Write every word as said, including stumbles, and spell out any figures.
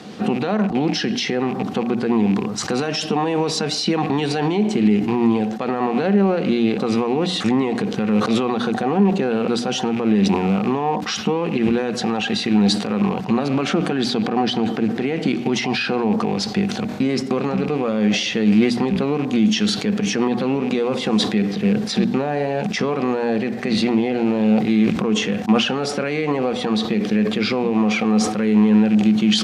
Удар лучше, чем кто бы то ни было. Сказать, что мы его совсем не заметили, нет. По нам ударило и отозвалось в некоторых зонах экономики достаточно болезненно. Но что является нашей сильной стороной? У нас большое количество промышленных предприятий очень широкого спектра. Есть горнодобывающая, есть металлургическая, причем металлургия во всем спектре. Цветная, черная, редкоземельная и прочее. Машиностроение во всем спектре, от тяжелого машиностроения, энергетического,